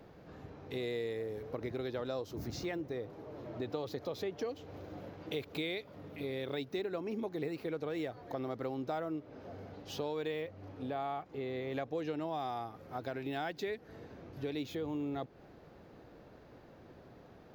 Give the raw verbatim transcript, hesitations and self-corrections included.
eh, porque creo que ya he hablado suficiente de todos estos hechos, es que eh, reitero lo mismo que les dije el otro día, cuando me preguntaron sobre la, eh, el apoyo no a, a Carolina H. Yo le hice una